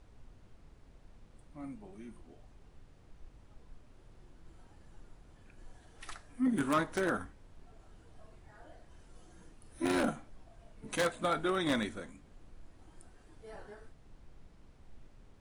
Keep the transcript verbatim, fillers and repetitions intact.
Unbelievable. He's right there. Yeah. The cat's not doing anything.